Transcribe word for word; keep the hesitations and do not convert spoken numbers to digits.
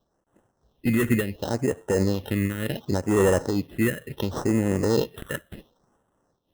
I due fidanzati attendono che Nora arrivi dalla polizia e consegnino loro Steph.